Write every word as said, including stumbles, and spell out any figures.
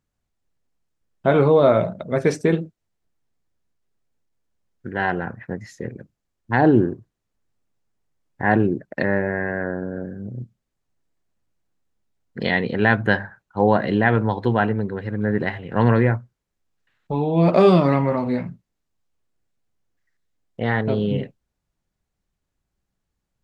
هل هو مات ستيل؟ لا لا، مش نادي السلم. هل هل آه يعني اللاعب ده هو اللاعب المغضوب عليه من جماهير النادي الأهلي، رامي ربيعة؟ هو اه رامي ربيعة. طب يعني